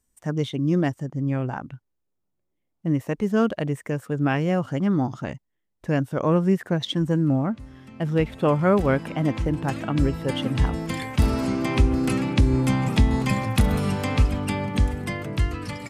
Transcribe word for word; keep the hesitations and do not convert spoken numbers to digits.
establish a new method in your lab. In this episode, I discuss with Maria Eugenia Monge to answer all of these questions and more as we explore her work and its impact on research in health.